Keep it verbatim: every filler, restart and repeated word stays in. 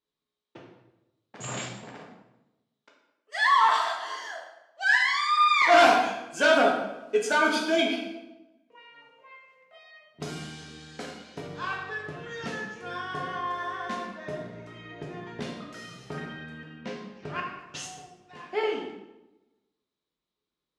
Zevon, it's not what you think.